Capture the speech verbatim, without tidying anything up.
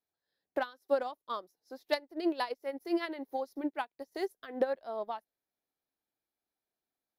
transfer of arms. So strengthening licensing and enforcement practices under uh,